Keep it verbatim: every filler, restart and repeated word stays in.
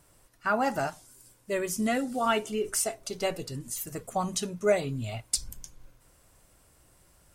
However, there is no widely accepted evidence for the quantum brain yet.